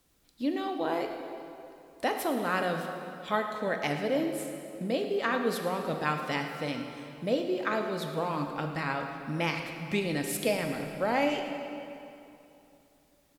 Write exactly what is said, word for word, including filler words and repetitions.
You know what? That's a lot of hardcore evidence. Maybe I was wrong about that thing. Maybe I was wrong about Mac being a scammer, right?